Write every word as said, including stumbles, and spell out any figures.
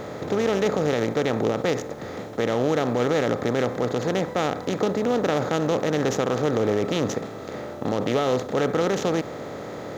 Estuvieron lejos de la victoria en Budapest, pero auguran volver a los primeros puestos en Spa y continúan trabajando en el desarrollo del W quince, motivados por el progreso